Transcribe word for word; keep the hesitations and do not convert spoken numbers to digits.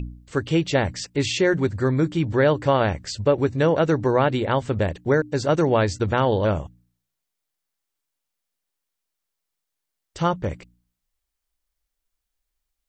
for K H X, is shared with Gurmukhi Braille K X but with no other Bharati alphabet, where, as otherwise the vowel O.